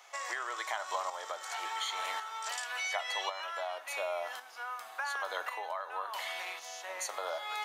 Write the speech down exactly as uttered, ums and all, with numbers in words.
We were really kind of blown away by the tape machine. Got to learn about uh, some of their cool artwork and some of the